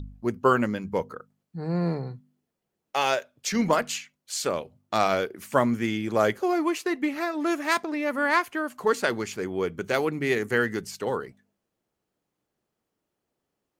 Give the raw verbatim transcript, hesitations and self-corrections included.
with Burnham and Booker. Mm. Uh, too much so. Uh, from the like, oh, I wish they'd be ha- live happily ever after. Of course, I wish they would, but that wouldn't be a very good story.